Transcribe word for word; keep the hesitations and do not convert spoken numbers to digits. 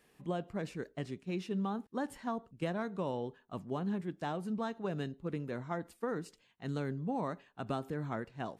Blood Pressure Education Month, let's help get our goal of one hundred thousand Black women putting their hearts first and learn more about their heart health.